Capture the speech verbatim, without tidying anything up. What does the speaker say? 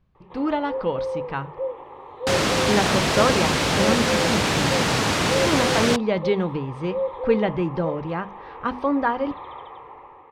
Dura la Corsica. La sua storia è antichissima. Una famiglia genovese, quella dei Doria, a fondare il